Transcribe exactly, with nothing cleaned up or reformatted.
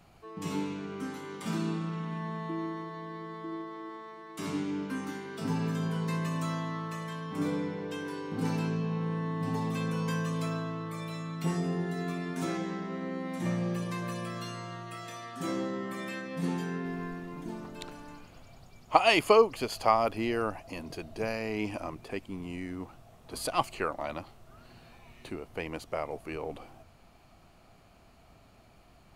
Hi folks, it's Todd here, and today I'm taking you to South Carolina to a famous battlefield.